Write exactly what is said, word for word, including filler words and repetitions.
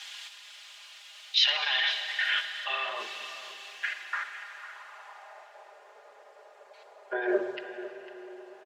ใช่ไหมเออเออ